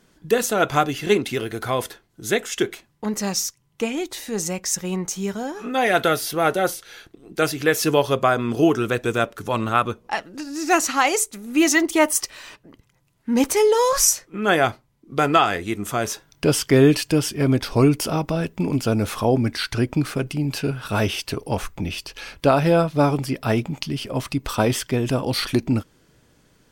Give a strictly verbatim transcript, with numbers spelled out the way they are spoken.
Deshalb habe ich Rentiere gekauft. Sechs Stück. Und das Geld für sechs Rentiere? Naja, das war das, das ich letzte Woche beim Rodelwettbewerb gewonnen habe. Das heißt, wir sind jetzt mittellos? Naja, beinahe jedenfalls. Das Geld, das er mit Holzarbeiten und seine Frau mit Stricken verdiente, reichte oft nicht. Daher waren sie eigentlich auf die Preisgelder aus Schlitten